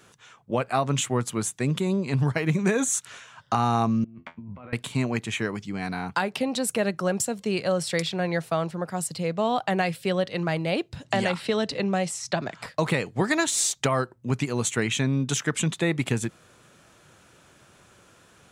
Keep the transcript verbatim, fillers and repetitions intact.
what Alvin Schwartz was thinking in writing this. Um, but I can't wait to share it with you, Anna. I can just get a glimpse of the illustration on your phone from across the table, and I feel it in my nape, and yeah. I feel it in my stomach. Okay, we're going to start with the illustration description today because it